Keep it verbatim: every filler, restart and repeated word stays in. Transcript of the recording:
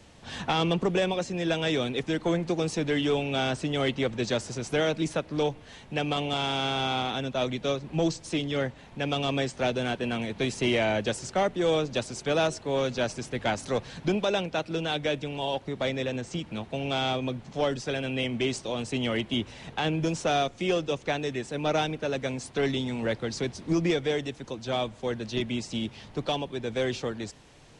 Um, ang problema kasi nila ngayon, if they're going to consider yung uh, seniority of the justices, there are at least tatlo na mga, ano tawag dito, most senior na mga maestrado natin ng ito, si uh, Justice Carpio, Justice Velasco, Justice De Castro. Doon pa lang tatlo na agad yung ma-occupy nila na seat, no? Kung uh, mag-forward sila ng name based on seniority. And doon sa field of candidates, ay marami talagang sterling yung record. So it will be a very difficult job for the J B C to come up with a very short list.